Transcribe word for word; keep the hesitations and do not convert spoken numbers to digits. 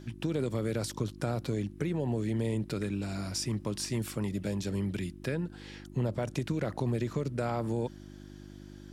Ture, dopo aver ascoltato il primo movimento della Simple Symphony di Benjamin Britten, una partitura, come ricordavo,